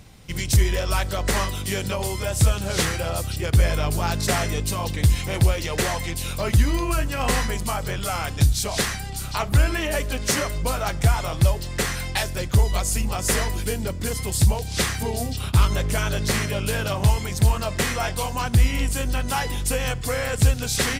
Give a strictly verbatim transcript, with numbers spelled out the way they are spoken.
You be treated like a punk, you know that's unheard of. You better watch how you're talking and where you're walking, or you and your homies might be lying to chalk. I really hate the trip, but I gotta low. As they croak, I see myself in the pistol smoke. Fool, I'm the kind of G the little homies wanna be like, on my knees in the night, saying prayers in the street.